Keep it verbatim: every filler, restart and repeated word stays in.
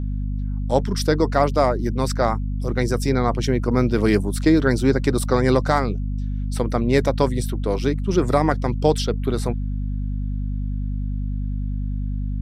Oprócz tego każda jednostka organizacyjna na poziomie komendy wojewódzkiej organizuje takie doskonalenie lokalne. Są tam nieetatowi instruktorzy, którzy w ramach tam potrzeb, które są